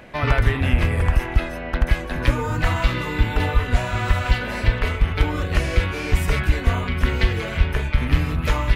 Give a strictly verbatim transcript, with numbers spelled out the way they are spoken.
L'avenir.